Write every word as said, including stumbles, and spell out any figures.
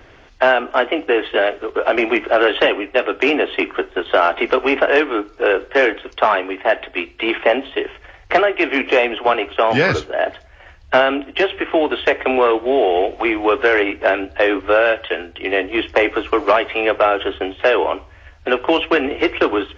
Um, I think there's, uh, I mean, we've, as I say, we've never been a secret society, but we've, over uh, periods of time, we've had to be defensive. Can I give you, James, one example yes. of that? Um, just before the Second World War, we were very um, overt, and, you know, newspapers were writing about us and so on. And, of course, when Hitler was